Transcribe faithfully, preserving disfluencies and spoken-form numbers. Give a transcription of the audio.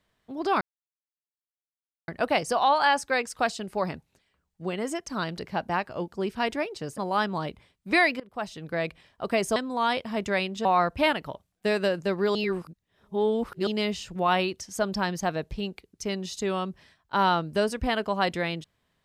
Well, darn. Okay, so I'll ask Greg's question for him. When is it time to cut back oak leaf hydrangeas? The limelight. Very good question, Greg. Okay, so limelight hydrangeas are panicle. They're the, the really oh, greenish white, sometimes have a pink tinge to them. Um, those are panicle hydrangeas.